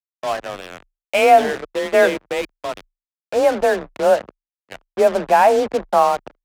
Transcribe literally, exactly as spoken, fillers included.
Oh, I don't even. And they're, they're, they make money. And they're good. Yeah. You have a guy who can talk,